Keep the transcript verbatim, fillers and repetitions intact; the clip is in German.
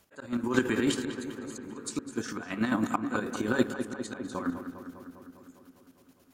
Weiterhin wurde berichtet, dass die Wurzeln für Schweine und andere Tiere giftig sein sollen.